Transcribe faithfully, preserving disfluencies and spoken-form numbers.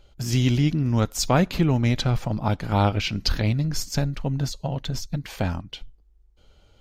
Sie liegen nur zwei Kilometer vom agrarischen Trainingszentrum des Ortes entfernt.